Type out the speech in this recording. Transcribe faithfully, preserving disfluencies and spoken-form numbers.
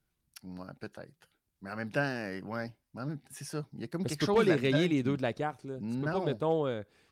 Ouais, peut-être. Mais en même temps, ouais, c'est ça. Il y a comme mais quelque chose. Tu peux pas les rayer les deux de la carte. Là. Tu non. peux pas, mettons, euh,